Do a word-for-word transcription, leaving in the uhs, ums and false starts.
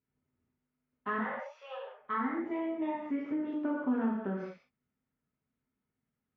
安心、安全な住み所とし